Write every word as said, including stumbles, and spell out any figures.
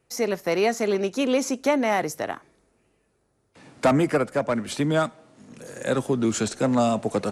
Ελευθερίας, Ελληνική Λύση και Νέα Αριστερά. Τα μη κρατικά πανεπιστήμια έρχονται ουσιαστικά να αποκαταστήσουν